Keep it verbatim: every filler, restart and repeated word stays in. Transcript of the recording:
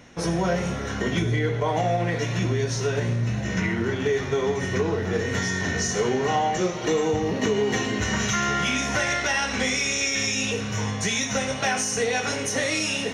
away when you hear born in the U S A, you relive those glory days so long ago. You think about me, do you think about seventeen?